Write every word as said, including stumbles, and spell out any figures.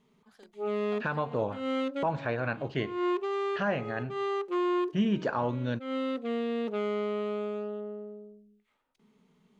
คือห้ามมอบตัวต้องใช้เท่านั้นโอเคถ้าอย่างนั้นพี่จะเอาเงิน